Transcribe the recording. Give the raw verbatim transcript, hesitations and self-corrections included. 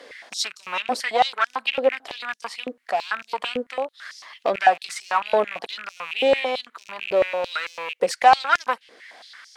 si comemos allá, igual no quiero que nuestra alimentación cambie tanto, onda que sigamos nutriéndonos bien, comiendo eh, pescado, bueno, pues